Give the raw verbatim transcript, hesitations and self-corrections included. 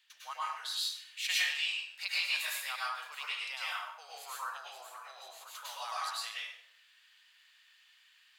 wonders should be picking a thing up and putting it down over and over and over for twelve hours a day.